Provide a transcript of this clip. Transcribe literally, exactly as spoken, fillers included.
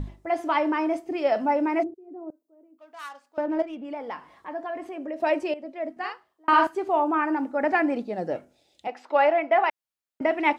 Plus Y minus three Y minus three whole square equal to R square എന്നുള്ള രീതിയിലല്ല. അതൊക്കെ അവർ simplify ചെയ്തിട്ട് എടുത്ത ലാസ്റ്റ് ഫോം ആണ് നമുക്കിവിടെ തന്നിരിക്കുന്നത്. എക്സ് സ്ക്വയർ ഉണ്ട്, വൈ ഉണ്ട്, പിന്നെ